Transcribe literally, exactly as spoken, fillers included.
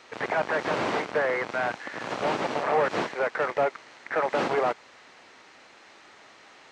If you contact us in Green Bay and uh, welcome aboard, this is uh, Colonel Doug, Colonel Doug Wheelock.